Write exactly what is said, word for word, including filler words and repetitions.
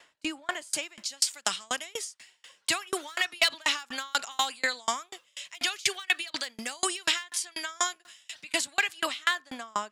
Do you want to save it just for the holidays? Don't you want to be able to have nog all year long? And don't you want to be able to know you've had some nog? Because what if you had the nog